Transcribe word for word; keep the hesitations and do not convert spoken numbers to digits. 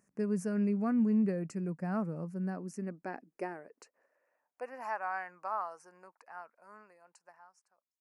There was only one window to look out of, and that was in a back garret, but it had iron bars and looked out only onto the housetops.